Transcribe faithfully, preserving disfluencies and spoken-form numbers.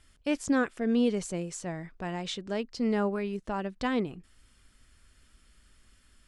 It's not for me to say, sir, but I should like to know where you thought of dining.